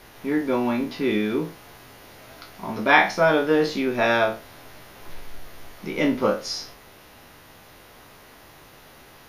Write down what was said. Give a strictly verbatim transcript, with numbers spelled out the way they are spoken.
you're going to, on the back side of this, you have the inputs.